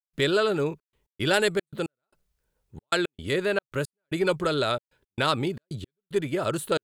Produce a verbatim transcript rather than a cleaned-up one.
పిల్లలను ఇలానే పెంచుతున్నారా? వాళ్ళు ఏదైనా ప్రశ్న అడిగినప్పుడల్లా నా మీద ఎదురుతిరిగి అరుస్తారు.